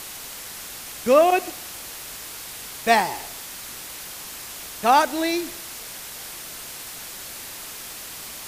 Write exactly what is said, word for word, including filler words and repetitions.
Good, bad. Godly,